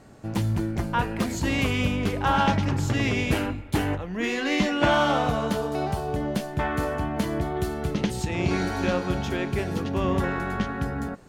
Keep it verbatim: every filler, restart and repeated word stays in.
I can see, I can see, I'm really in love. It seems to have a trick in the book.